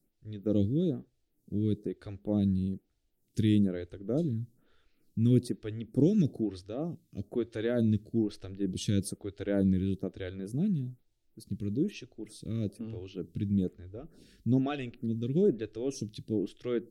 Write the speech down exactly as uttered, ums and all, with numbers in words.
недорогое у этой компании, тренера и так далее. Но типа не промо-курс, да, а какой-то реальный курс, там, где обещается какой-то реальный результат, реальные знания. То есть не продающий курс, а типа mm. уже предметный, да. Но маленький, недорогой для того, чтобы типа устроить